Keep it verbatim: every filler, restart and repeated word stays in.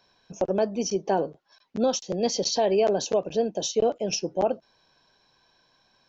en format digital, no essent necessària la seua presentació en suport.